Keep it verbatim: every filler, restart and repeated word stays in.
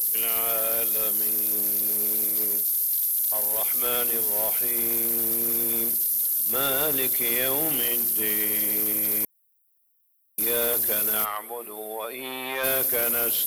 العالمين الرحمن الرحيم مالك يوم الدين إياك نعبد وإياك نستعين